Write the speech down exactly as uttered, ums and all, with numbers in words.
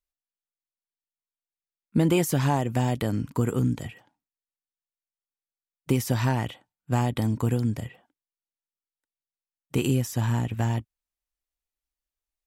Men det är så här världen går under. Det är så här världen går under. Det är så här världen.